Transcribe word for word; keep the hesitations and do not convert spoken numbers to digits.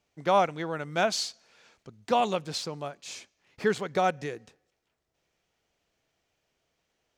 God, and we were in a mess, but God loved us so much. Here's what God did.